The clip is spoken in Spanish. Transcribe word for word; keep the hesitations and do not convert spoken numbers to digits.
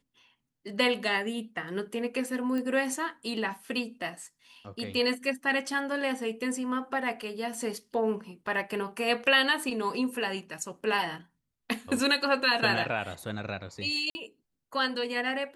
delgadita, no tiene que ser muy gruesa y la fritas. Ok, Y tienes que estar echándole aceite encima para que ella se esponje, para que no quede plana, sino infladita, soplada. Es ok. una cosa tan Suena rara. raro, suena raro, sí. Y cuando ya la arepa